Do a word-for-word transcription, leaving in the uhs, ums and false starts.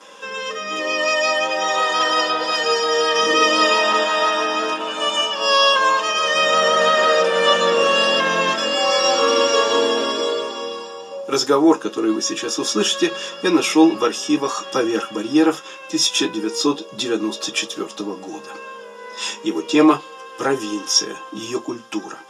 Разговор, который вы сейчас услышите, я нашел в архивах «Поверх барьеров» тысяча девятьсот девяносто четвёртого года. Его тема – провинция, ее культура.